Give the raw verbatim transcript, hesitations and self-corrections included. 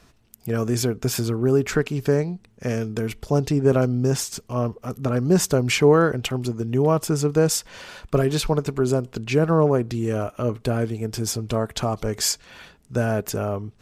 You know, these are this is a really tricky thing, and there's plenty that I missed um, that I missed, I'm sure, in terms of the nuances of this. But I just wanted to present the general idea of diving into some dark topics that um,